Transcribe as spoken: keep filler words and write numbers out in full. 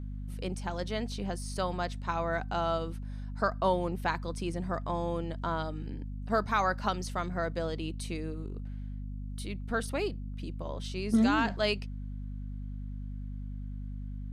intelligence. She has so much power of her own faculties, and her own um her power comes from her ability to to persuade people. She's mm. got like